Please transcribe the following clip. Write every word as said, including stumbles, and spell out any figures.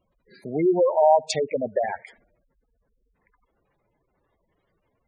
We were all taken aback.